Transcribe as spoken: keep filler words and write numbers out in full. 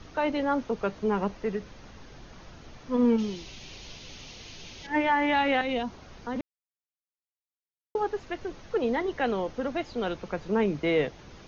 回でなんとか繋がってる。うん。いやいやいやいやいや。あれ、私別に特に何かのプロフェッショナルとかじゃないんで、